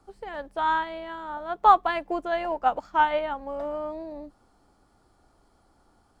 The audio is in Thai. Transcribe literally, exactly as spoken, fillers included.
เสียใจอ่ะแล้วต่อไปกูจะอยู่กับใครอ่ะมึง